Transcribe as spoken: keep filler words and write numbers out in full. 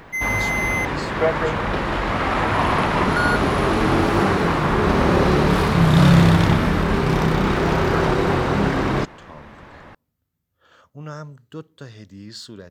Spectrum. اونا هم دو تا هدیه صورتی